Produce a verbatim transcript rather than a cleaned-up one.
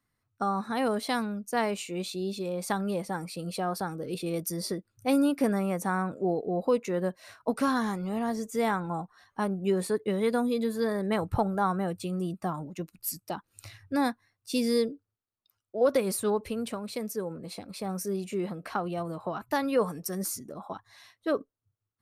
呃，还有像在学习一些商业上、行销上的一些知识，诶，你可能也常常我我会觉得，我看原来是这样哦，啊，有时有些东西就是没有碰到、没有经历到，我就不知道。那其实我得说，贫穷限制我们的想象是一句很靠腰的话，但又很真实的话。就